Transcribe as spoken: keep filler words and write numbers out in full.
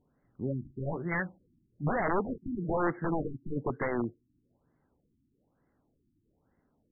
Yeah. Yeah. Yeah, we'll just see more for the things that they